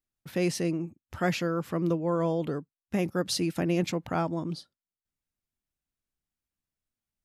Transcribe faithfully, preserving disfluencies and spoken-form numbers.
facing pressure from the world or bankruptcy, financial problems?